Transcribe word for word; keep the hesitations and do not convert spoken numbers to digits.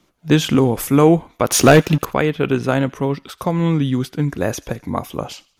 This lower flow, but slightly quieter design approach is commonly used in glass pack mufflers.